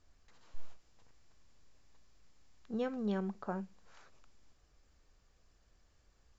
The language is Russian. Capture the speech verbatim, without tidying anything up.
ням нямка